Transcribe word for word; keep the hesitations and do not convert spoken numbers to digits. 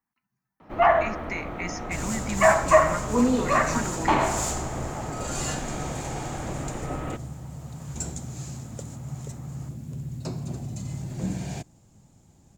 Este es el último y el más corto y el más fluido.